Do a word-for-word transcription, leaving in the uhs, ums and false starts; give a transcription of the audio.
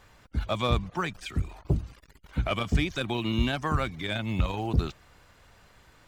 of a breakthrough, of a faith that will never again know the